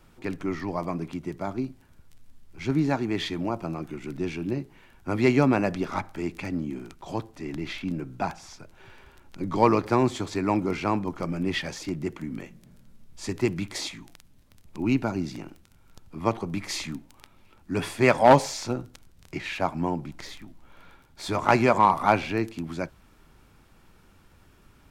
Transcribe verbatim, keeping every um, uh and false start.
Quelques jours avant de quitter Paris, je vis arriver chez moi, pendant que je déjeunais, un vieil homme en habit râpé, cagneux, crotté, l'échine basse, grelottant sur ses longues jambes comme un échassier déplumé. C'était Bixiou. Oui, Parisien, votre Bixiou, le féroce et charmant Bixiou, ce railleur enragé qui vous a